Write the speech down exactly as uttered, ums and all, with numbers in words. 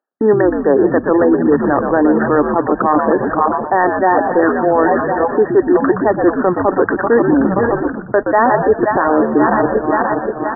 You may say that the lady is not running for a public office, and that, therefore, she should be protected from public scrutiny, but that is a fallacy.